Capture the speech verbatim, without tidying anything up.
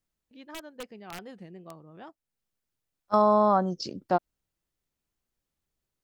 긴 하는데 그냥 안 해도 되는 거야, 그러면? 어 아니지. 그러니까